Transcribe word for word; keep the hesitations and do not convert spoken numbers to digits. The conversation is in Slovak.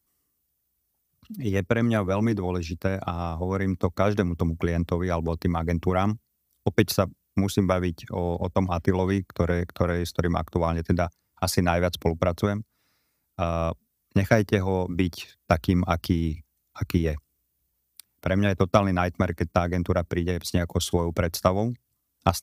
Je pre mňa veľmi dôležité a hovorím to každému tomu klientovi alebo tým agentúram. Opäť sa musím baviť o, o tom Attilovi, ktoré, ktoré, s ktorým aktuálne teda asi najviac spolupracujem. Uh, nechajte ho byť takým, aký, aký je. Pre mňa je totálny nightmare, keď tá agentúra príde s nejakou svojou predstavou a